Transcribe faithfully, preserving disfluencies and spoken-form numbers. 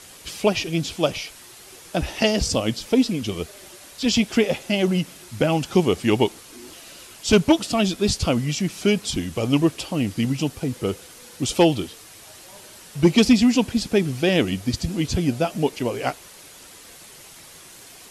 flesh against flesh, and hair sides facing each other to actually create a hairy bound cover for your book. So book size at this time was usually referred to by the number of times the original paper was folded. Because these original pieces of paper varied, this didn't really tell you that much about the act.